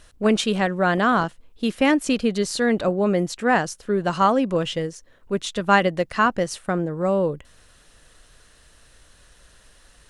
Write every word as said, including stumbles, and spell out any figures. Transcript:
When she had run off, he fancied he discerned a woman's dress through the holly bushes, which divided the coppice from the road.